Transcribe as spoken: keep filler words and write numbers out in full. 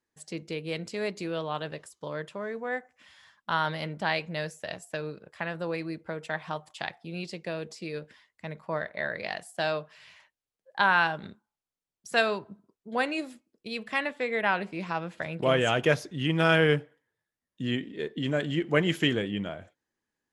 to dig into it, do a lot of exploratory work um, and diagnosis. So kind of the way we approach our health check, you need to go to kind of core areas. So, um, so when you've, you've kind of figured out if you have a Frankenstein. Well, yeah, I guess, you know, you, you know, you, when you feel it, you know.